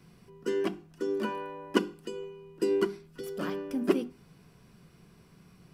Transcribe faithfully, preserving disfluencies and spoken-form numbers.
It's black and thick.